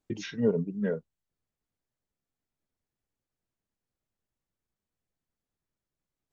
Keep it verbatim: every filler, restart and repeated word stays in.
düşünüyorum, bilmiyorum.